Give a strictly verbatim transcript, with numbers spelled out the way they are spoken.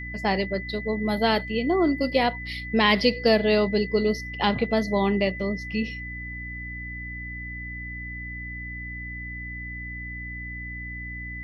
सारे बच्चों को मजा आती है ना उनको कि आप मैजिक कर रहे हो, बिल्कुल उस आपके पास वॉन्ड है तो उसकी।